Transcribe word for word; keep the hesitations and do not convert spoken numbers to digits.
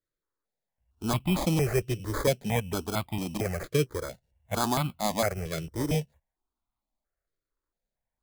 Написанный за пятьдесят лет до Дракулы Брэма Стокера роман о Варне Вентуре